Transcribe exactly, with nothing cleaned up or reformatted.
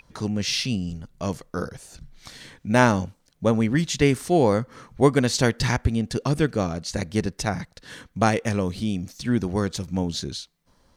machine of Earth. Now, when we reach day four, we're going to start tapping into other gods that get attacked by Elohim through the words of Moses.